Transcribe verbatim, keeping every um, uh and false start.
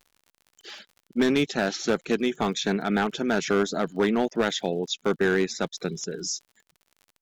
Many tests of kidney function amount to measures of renal thresholds for various substances.